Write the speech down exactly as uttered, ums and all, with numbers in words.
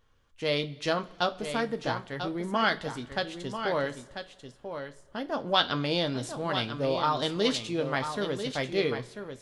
Jade jumped up beside the doctor, who remarked as he touched his horse, I don't want a man this morning, though I'll enlist you in my service if I do.